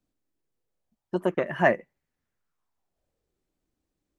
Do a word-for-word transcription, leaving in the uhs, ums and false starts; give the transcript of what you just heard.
ちょっとだけ、はい。